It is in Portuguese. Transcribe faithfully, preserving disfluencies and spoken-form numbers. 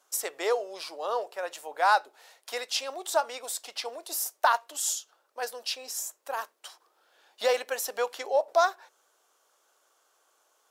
Percebeu o João, que era advogado, que ele tinha muitos amigos que tinham muito status, mas não tinha extrato. E aí ele percebeu que, opa,